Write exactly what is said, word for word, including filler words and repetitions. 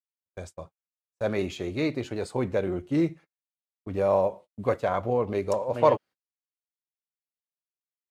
ezt a személyiségét, és hogy ez hogy derül ki, ugye a gatyából, még a, a farok